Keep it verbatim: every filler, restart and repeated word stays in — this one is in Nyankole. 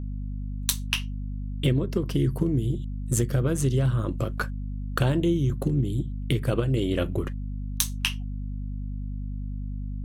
Emotoka ikumi zikaba ziri aha mpaka kandi eikumi ekaba neiragura.